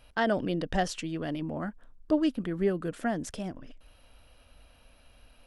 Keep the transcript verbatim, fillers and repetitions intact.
I don't mean to pester you anymore, but we can be real good friends, can't we?